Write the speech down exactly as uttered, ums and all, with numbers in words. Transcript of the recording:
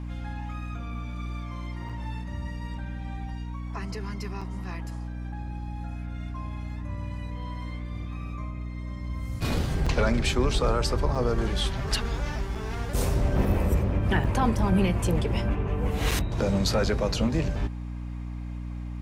Bence ben cevabımı verdim. Herhangi bir şey olursa ararsa falan haber veriyorsun. Tamam. Evet, tam tahmin ettiğim gibi. Ben onun sadece patronu değilim.